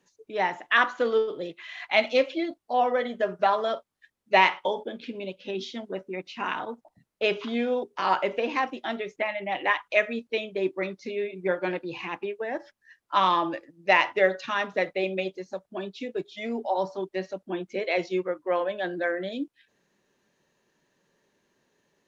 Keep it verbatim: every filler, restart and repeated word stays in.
Yes, absolutely. And if you already develop that open communication with your child, if you uh, if they have the understanding that not everything they bring to you you're going to be happy with, um, that there are times that they may disappoint you, but you also disappointed as you were growing and learning.